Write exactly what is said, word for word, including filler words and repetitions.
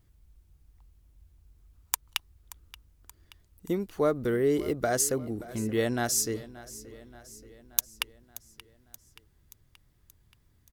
Mpuwa bere ebaasa gu ndua n'ase.